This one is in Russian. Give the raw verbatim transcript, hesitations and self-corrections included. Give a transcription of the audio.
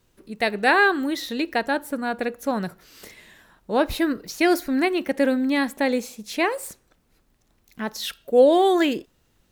И тогда мы шли кататься на аттракционах. В общем, все воспоминания, которые у меня остались сейчас от школы,